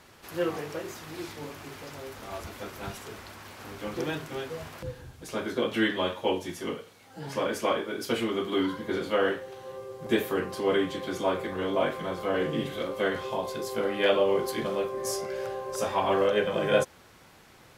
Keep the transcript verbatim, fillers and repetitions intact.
Little bit, but it's really cool people. Oh, that's fantastic. Do you want to come in? Come in. It's like it's got a dreamlike quality to it. It's like it's like especially with the blues because it's very different to what Egypt is like in real life, and it's very Egypt is very hot. It's very yellow. It's you know like it's Sahara, you know like that.